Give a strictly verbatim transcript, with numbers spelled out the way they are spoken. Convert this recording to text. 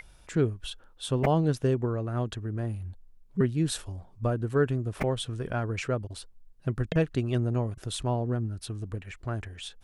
Troops, so long as they were allowed to remain, were useful by diverting the force of the Irish rebels and protecting in the north the small remnants of the British planters.